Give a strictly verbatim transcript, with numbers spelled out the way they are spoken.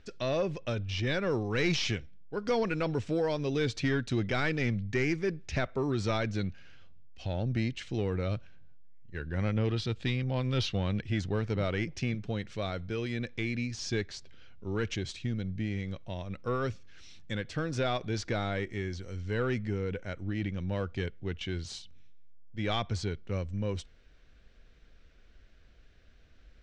of a generation. We're going to number four on the list here to a guy named David Tepper, resides in Palm Beach, Florida. You're going to notice a theme on this one. He's worth about eighteen point five billion dollars, eighty-sixth richest human being on earth. And it turns out this guy is very good at reading a market, which is the opposite of most